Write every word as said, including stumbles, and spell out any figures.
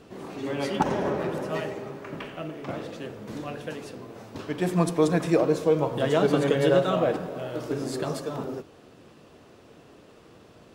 Wir dürfen uns bloß nicht hier alles voll machen. Ja, ja, sonst können Sie nicht arbeiten. Das ist ganz klar.